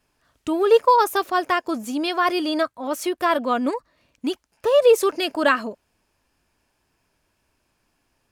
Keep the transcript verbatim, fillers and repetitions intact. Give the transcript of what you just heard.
टोलीको असफलताको जिम्मेवारी लिन अस्वीकार गर्नु निकै रिस उठ्ने कुरा हो।